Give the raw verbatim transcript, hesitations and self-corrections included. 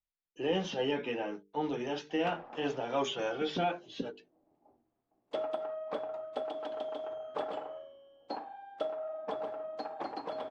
Lehen saiakeran ondo idaztea ez da gauza erraza izaten.